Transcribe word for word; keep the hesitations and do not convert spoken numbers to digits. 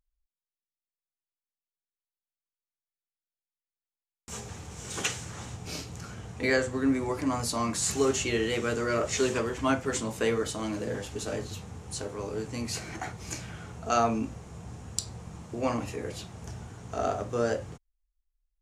Hey guys, we're going to be working on the song Slow Cheetah today by the Red Hot Chili Peppers, my personal favorite song of theirs, besides several other things. um, one of my favorites. Uh, but